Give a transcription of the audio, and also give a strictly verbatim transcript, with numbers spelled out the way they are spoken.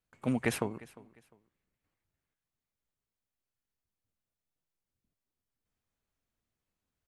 Como que eso.